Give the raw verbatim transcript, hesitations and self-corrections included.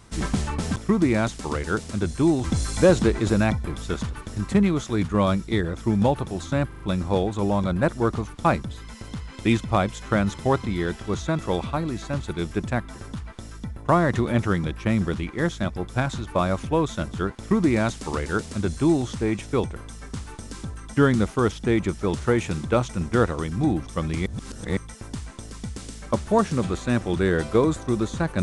Through the aspirator and a dual, VESDA is an active system, continuously drawing air through multiple sampling holes along a network of pipes. These pipes transport the air to a central, highly sensitive detector. Prior to entering the chamber, the air sample passes by a flow sensor through the aspirator and a dual-stage filter. During the first stage of filtration, dust and dirt are removed from the air. A portion of the sampled air goes through the second